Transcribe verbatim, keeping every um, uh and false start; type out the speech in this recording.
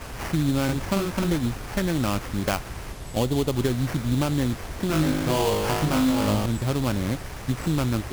이만 천삼백이십팔 명이 나왔습니다. 어제보다 무려 이십이만 명이 폭증하면서 사십만 명을 넘은 하루 만에 육십만 명대